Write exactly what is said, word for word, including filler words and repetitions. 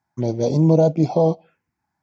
و این مربی‌ها